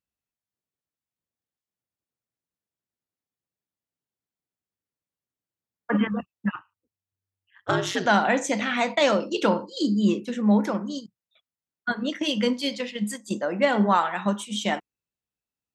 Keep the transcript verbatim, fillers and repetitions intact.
我觉得呃，是的，而且它还带有一种意义，就是某种意义。嗯，你可以根据就是自己的愿望，然后去选